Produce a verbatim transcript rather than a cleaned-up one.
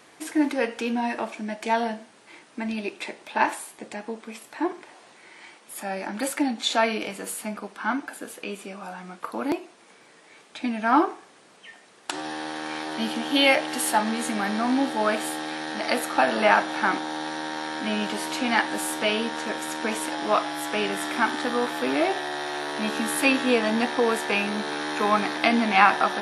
I'm just going to do a demo of the Medela Mini Electric Plus, the double breast pump. So I'm just going to show you as a single pump because it's easier while I'm recording. Turn it on. And you can hear just I'm using my normal voice, and it is quite a loud pump. And then you just turn up the speed to express what speed is comfortable for you. And you can see here the nipple is being drawn in and out of the